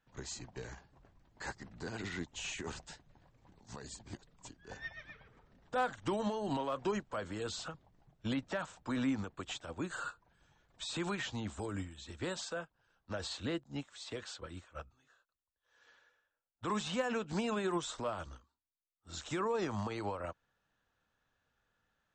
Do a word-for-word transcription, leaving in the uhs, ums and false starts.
про себя. Когда же черт возьмет тебя? Так думал молодой повеса, летя в пыли на почтовых, Всевышней волею Зевеса, наследник всех своих родных. Друзья Людмилы и Руслана, с героем моего романа